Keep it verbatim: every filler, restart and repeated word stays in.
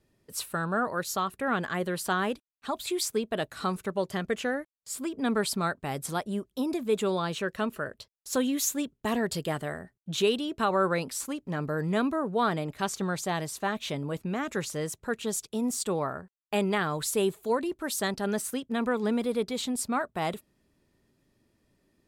It's firmer or softer on either side, helps you sleep at a comfortable temperature. Sleep Number smart beds let you individualize your comfort, so you sleep better together. J D Power ranks Sleep Number number one in customer satisfaction with mattresses purchased in-store. And now save forty percent on the Sleep Number limited edition smart bed.